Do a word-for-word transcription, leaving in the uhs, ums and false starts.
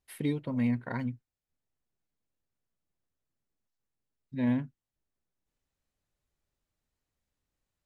Frio também a carne, né?